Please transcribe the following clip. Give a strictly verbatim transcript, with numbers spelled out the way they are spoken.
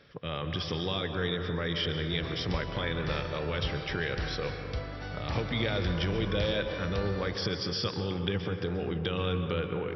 Um, just a lot of great information, again, for somebody planning a, a Western trip. So I uh, hope you guys enjoyed that. I know, like I said, it's something a little different than what we've done, but